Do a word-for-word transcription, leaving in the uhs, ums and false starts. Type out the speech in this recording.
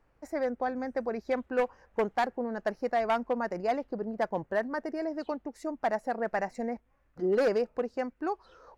Eventualmente, por ejemplo, contar con una tarjeta de banco de materiales que permita comprar materiales de construcción para hacer reparaciones leves, por ejemplo,